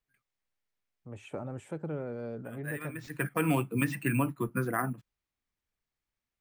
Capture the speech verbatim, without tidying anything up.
مش انا مش فاكر. آه، لا، الامير ده تقريبا كان. مسك الحلم ومسك الملك وتنازل عنه.